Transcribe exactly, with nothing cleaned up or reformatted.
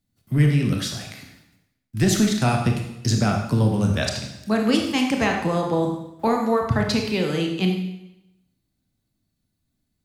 really looks like. This week's topic is about global investing. When we think about global, or more particularly in